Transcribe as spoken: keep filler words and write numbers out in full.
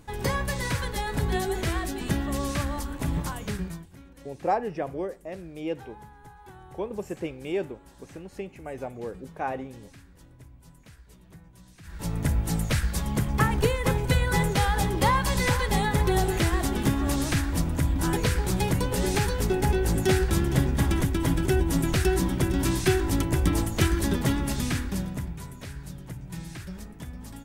O contrário de amor é medo. Quando você tem medo, você não sente mais amor, o carinho.